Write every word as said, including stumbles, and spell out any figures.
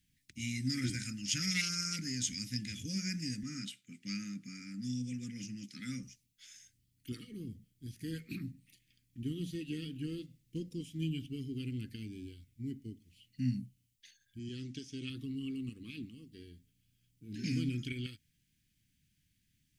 Y no les dejan usar, y eso, hacen que jueguen y demás, pues para pa no volverlos unos tarados. Claro, es que yo no sé, ya yo pocos niños veo jugar en la calle ya, muy pocos. Mm. Y antes era como lo normal, ¿no? Que, mm. Bueno, entre la...